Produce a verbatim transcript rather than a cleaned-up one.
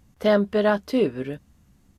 temperatur